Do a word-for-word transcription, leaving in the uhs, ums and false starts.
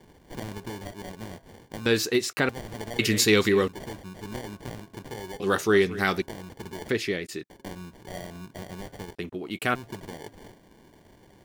And there's it's kind of agency over your own the referee and how they officiated. But what you can